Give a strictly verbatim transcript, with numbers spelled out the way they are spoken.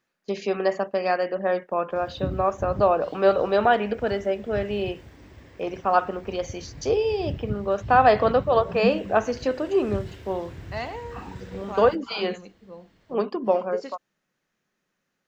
de filme nessa pegada aí do Harry Potter. Eu acho, nossa, eu adoro. O meu, o meu marido, por exemplo, ele, ele falava que não queria assistir, que não gostava. Aí quando eu coloquei, assistiu tudinho, tipo, É, em dois claro. Ai, é dias. muito bom. Muito bom, Harry Deixa eu te Potter.